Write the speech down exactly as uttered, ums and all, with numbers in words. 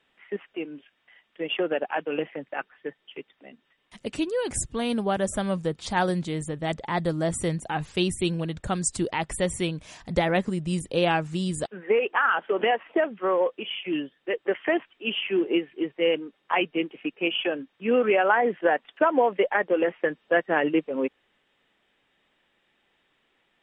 systems to ensure that adolescents access treatment. Can you explain what are some of the challenges that adolescents are facing when it comes to accessing directly these A R Vs? They are. So there are several issues. The, the first issue is, is the identification. You realize that some of the adolescents that are living with